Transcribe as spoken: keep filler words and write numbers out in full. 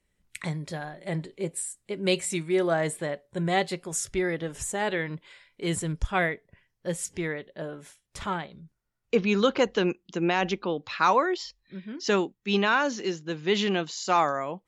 And uh, and it's it makes you realize that the magical spirit of Saturn is in part a spirit of time. If you look at the the magical powers, mm-hmm. so Binaz is the vision of sorrow,